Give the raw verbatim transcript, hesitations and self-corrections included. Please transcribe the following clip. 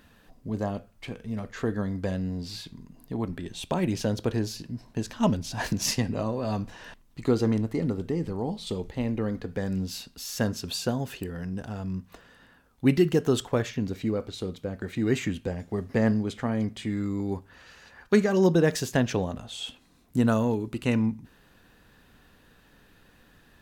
without, you know, triggering Ben's, it wouldn't be his spidey sense, but his his common sense, you know, um, because, I mean, at the end of the day, they're also pandering to Ben's sense of self here. And um, we did get those questions a few episodes back, or a few issues back, where Ben was trying to, well, he got a little bit existential on us. You know, it became,